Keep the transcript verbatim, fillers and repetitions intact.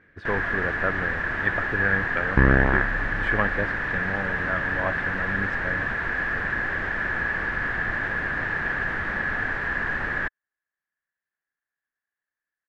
Soit autour de la table et partager la même expérience. Sur un casque, finalement, là, on aura finalement la même expérience.